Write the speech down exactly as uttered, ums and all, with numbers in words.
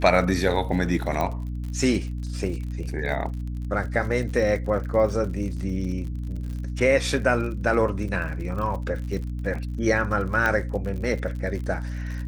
paradisiaco come dicono? Sì, sì, sì. sì yeah. Francamente è qualcosa di, di... che esce dal, dall'ordinario, no? Perché per chi ama il mare come me, per carità,